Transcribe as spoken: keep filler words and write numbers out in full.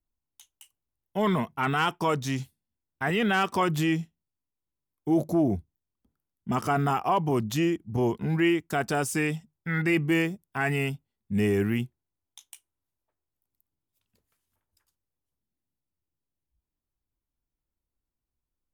Unu a na-akọ ji? Anyị na-akọ ji ukwuu maka na ọ bụ ji bụ nri kachasị ndị be anyị na-eri.